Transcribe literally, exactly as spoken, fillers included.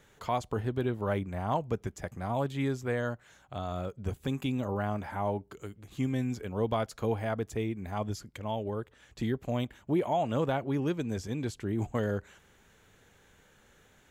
cost prohibitive right now, but the technology is there. Uh, the thinking around how uh, humans and robots cohabitate and how this can all work. To your point, we all know that. We live in this industry where